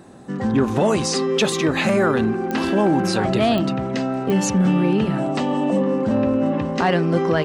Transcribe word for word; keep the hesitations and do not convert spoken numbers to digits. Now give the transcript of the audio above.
Your voice, just your hair and clothes are different. My name is Maria. I don't look like